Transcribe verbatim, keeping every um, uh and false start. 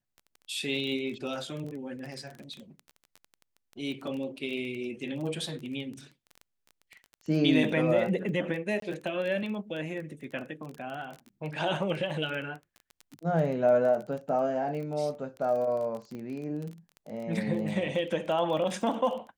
Sí, todas son muy buenas esas canciones. Y como que tienen mucho sentimiento. Y Sí, depende, todas. de- depende de tu estado de ánimo, puedes identificarte con cada, con cada una, la verdad. No, y la verdad, tu estado de ánimo, tu estado civil, eh, Tu estado amoroso.